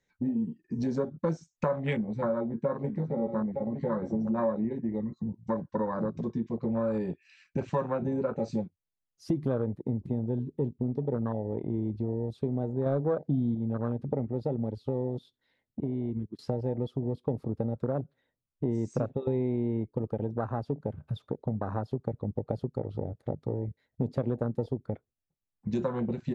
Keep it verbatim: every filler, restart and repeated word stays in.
Y yo ya, pues también, o sea, era agüita rica, pero también como que a veces la varío y digo, no, como por probar otro tipo como de, de formas de hidratación. Sí, claro, ent- entiendo el, el punto, pero no, eh, yo soy más de agua y normalmente, por ejemplo, los almuerzos eh, me gusta hacer los jugos con fruta natural. Eh, Sí, trato de colocarles baja azúcar, azúcar, con baja azúcar, con poca azúcar, o sea, trato de no echarle tanta azúcar. yo también prefiero